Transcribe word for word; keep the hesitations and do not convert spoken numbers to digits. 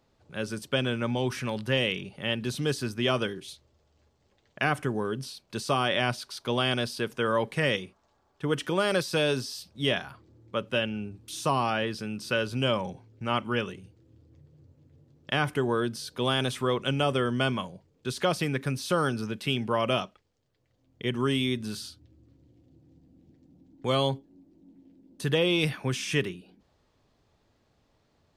as it's been an emotional day, and dismisses the others. Afterwards, Desai asks Galanis if they're okay, to which Galanis says yeah, but then sighs and says no, not really. Afterwards, Galanis wrote another memo, discussing the concerns the team brought up. It reads, "Well, today was shitty.